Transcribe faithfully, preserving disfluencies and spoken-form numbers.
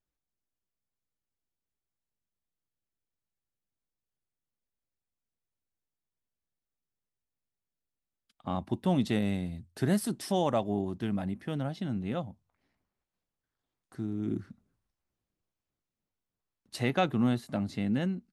아, 보통 이제 드레스 투어라고들 많이 표현을 하시는데요. 그 제가 결혼했을 당시에는